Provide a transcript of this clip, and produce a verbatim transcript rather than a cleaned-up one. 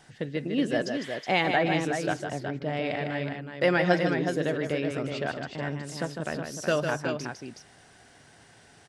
I didn't use it. And I use this stuff every day. And I and my husband uses it every day on the show. And stuff that I'm so happy to